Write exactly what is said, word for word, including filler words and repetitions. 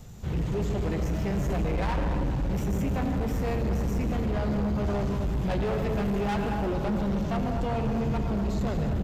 incluso por exigencia legal, necesitan crecer, necesitan llegar a un número mayor de candidatos, por lo tanto no estamos todos en las mismas condiciones.